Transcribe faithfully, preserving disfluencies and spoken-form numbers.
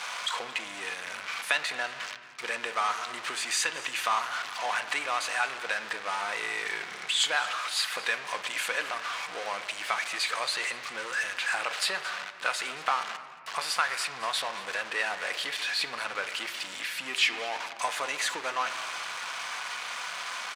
tror de øh, fandt hinanden, hvordan det var lige pludselig selv at blive far, og han deler også ærligt, hvordan det var øh, svært for dem at blive forældre, hvor de faktisk også endte med at adoptere deres ene barn. Og så snakker Simon også om, hvordan det er at være gift. Simon han har været gift i fireogtyve år, og for det ikke skulle være løgn,